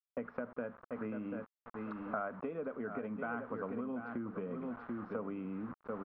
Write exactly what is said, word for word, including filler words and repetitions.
except that the uh, data that we were getting back was a little too big. So we so